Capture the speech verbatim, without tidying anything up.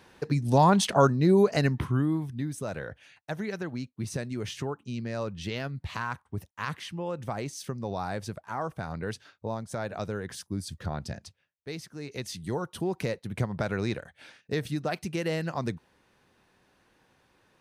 We launched our new and improved newsletter. Every other week, we send you a short email jam-packed with actionable advice from the lives of our founders alongside other exclusive content. Basically, it's your toolkit to become a better leader. If you'd like to get in on the